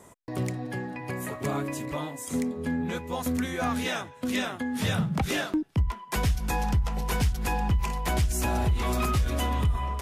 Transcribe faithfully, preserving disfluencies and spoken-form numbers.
Faut pas que tu penses, ne pense plus à rien, rien, rien, rien.